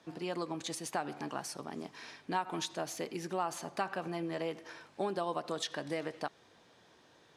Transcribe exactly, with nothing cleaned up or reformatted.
Prijedlogom će se staviti na glasovanje. Nakon što se izglasa takav dnevni red, onda ova točka deveta